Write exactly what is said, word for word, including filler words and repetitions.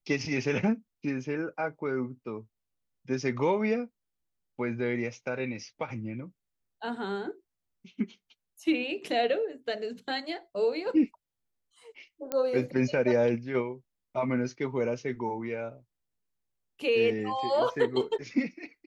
que si es el, si es el acueducto de Segovia, pues debería estar en España, ¿no? Ajá, sí, claro, está en España, obvio. Obvio Pues que, pensaría yo, a menos que fuera Segovia, que eh, Se- no. Sego-